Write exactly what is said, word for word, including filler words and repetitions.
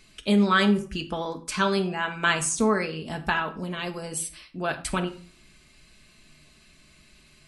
in line with people, telling them my story about when I was, what, twenty